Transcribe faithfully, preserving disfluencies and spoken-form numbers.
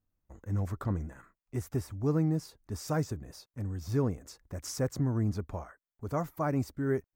in overcoming them. It's this willingness, decisiveness, and resilience that sets Marines apart. With our fighting spirit,